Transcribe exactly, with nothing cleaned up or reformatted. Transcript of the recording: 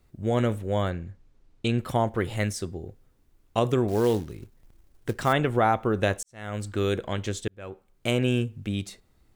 one of one, incomprehensible, otherworldly. The kind of rapper that sounds good on just about any beat